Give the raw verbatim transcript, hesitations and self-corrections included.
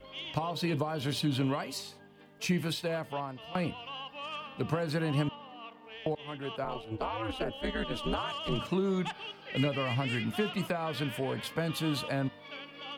Policy Advisor Susan Rice, Chief of Staff Ron Klain. The President himself, four hundred thousand dollars. That figure does not include another one hundred fifty thousand dollars for expenses and